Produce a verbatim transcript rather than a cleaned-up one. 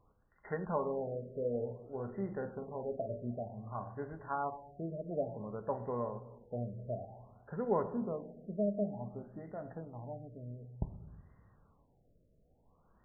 拳头的的，我记得拳头的打击感很好，就是他其实他不管什么的动作都很快。可是我记得不知道在哪个阶段可以拿到那个